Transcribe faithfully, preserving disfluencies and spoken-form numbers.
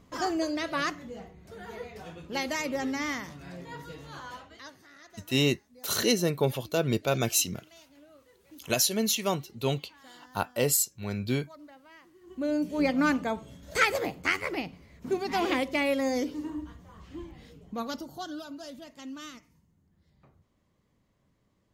ครึ่งหนึ่งนะบาสรายได้เดือนหน้า C'était très inconfortable mais pas maximal. La semaine suivante, donc à S moins deux. มึงกูอยากนอนกับท่าทำไมท่าทำไมกูไม่ต้องหายใจเลยบอกว่าทุกคนร่วมด้วยช่วยกันมาก